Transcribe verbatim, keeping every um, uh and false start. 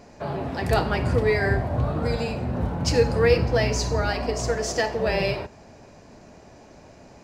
I got my career really to a great place where I could sort of step away.